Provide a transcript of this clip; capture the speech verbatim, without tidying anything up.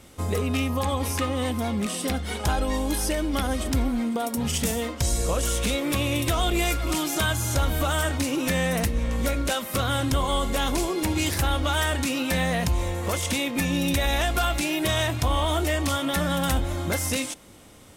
لیلی واسه همیشه عروس مجنون ببوشه. کاش که میار یک روز از سفر بیه، یک دفعه ناگهون بی خبر بیه. کاش که بیه ببینه حال منه مثل